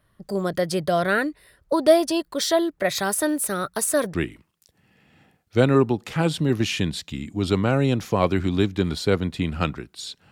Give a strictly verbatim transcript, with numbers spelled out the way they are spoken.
हुकूमत जे दौरानि उदय जे कुशल प्रशासन सां असरु Venerable Kazimir Vyshinsky was a Marian father who lived in the seventeen hundreds.